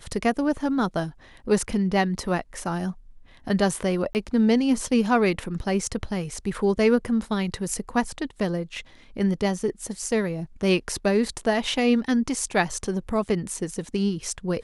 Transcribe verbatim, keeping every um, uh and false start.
together with her mother, was condemned to exile, and as they were ignominiously hurried from place to place before they were confined to a sequestered village in the deserts of Syria, they exposed their shame and distress to the provinces of the east which,